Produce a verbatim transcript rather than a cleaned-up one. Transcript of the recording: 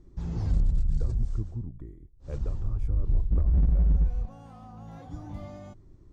David Kaguruge é da Tasha Rota.